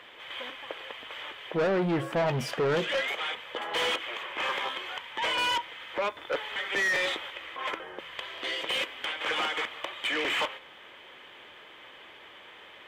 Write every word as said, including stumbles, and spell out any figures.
Where are you from, Spirit?